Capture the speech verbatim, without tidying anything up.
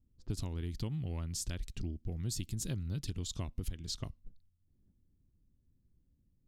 detaljrikdom og en sterk tro på musikkens evne til å skape fellesskap.